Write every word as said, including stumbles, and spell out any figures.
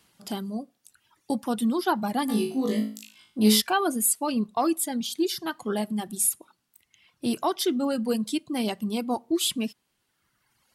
temu u podnóża Baraniej Góry mieszkała ze swoim ojcem śliczna królewna Wisła. Jej oczy były błękitne jak niebo, uśmiech